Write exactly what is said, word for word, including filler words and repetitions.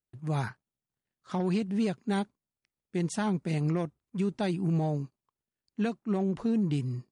ว่าเขาเฮ็ดเวียกหนักเป็นสร้างแปลงรถอยู่ใต้อุโมงค์ลึกลงพื้นดิน